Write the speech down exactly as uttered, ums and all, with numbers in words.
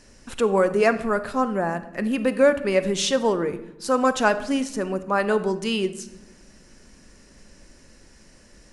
Afterward the Emperor Conrad, and he begirt me of his chivalry, so much I pleased him with my noble deeds.